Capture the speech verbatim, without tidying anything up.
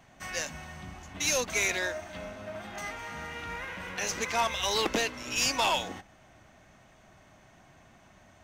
the Steel Gator has become a little bit emo.